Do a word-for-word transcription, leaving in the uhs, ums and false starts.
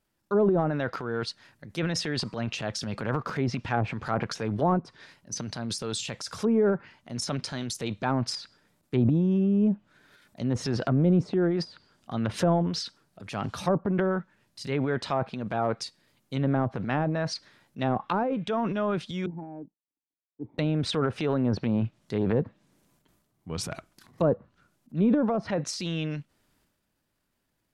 early on in their careers are given a series of blank checks to make whatever crazy passion projects they want. And sometimes those checks clear and sometimes they bounce, baby. And this is a mini series on the films of John Carpenter. Today we're talking about In the Mouth of Madness. Now, I don't know if you had the same sort of feeling as me, David. What's that? But neither of us had seen